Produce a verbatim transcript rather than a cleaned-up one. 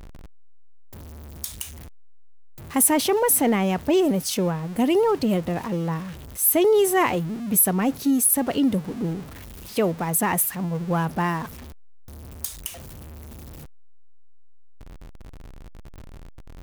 Hasashen masana ya bayyana cewa garin yau da yardar Allah sanyi za a yi bisa maki saba'in da hudu. Yau ba za a samu ruwa ba.